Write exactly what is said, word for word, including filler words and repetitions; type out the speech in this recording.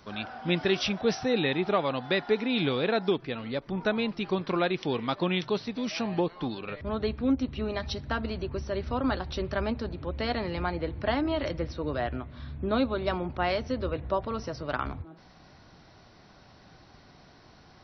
mentre i cinque Stelle ritrovano Beppe Grillo e raddoppiano gli appuntamenti contro la riforma con il Constitution Boat Tour. Uno dei punti più inaccettabili di questa riforma è l'accentramento di potere nelle mani del Premier e del suo governo. Noi vogliamo un paese dove il popolo sia sovrano.